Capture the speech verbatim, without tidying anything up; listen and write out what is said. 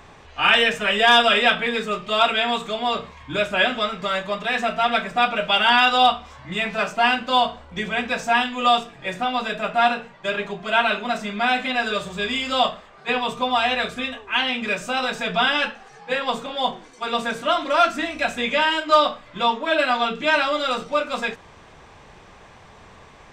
Ahí estrellado, ahí a pie de instructor. Vemos cómo lo estrellaron contra esa tabla que está preparado. Mientras tanto, diferentes ángulos. Estamos de tratar de recuperar algunas imágenes de lo sucedido. Vemos cómo Aéreo Extreme ha ingresado ese bat. Vemos cómo pues, los Strong Brock siguen castigando. Lo vuelven a golpear a uno de los puercos.